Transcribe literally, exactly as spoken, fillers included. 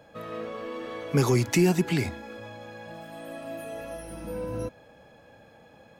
Με γοητεία διπλή.